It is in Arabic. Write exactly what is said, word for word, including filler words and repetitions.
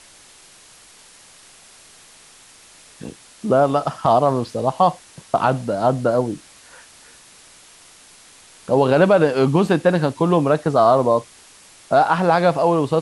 لا لا، عربي بصراحة. عدى عدى قوي. هو غالبا الجزء التاني كان كله مركز على العربي اكتر. احلى حاجة في اول